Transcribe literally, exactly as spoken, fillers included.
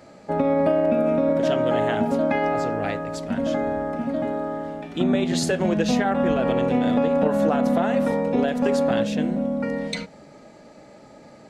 which I'm going to have as a right expansion. E major seven with a sharp eleven in the melody, or flat five, left expansion.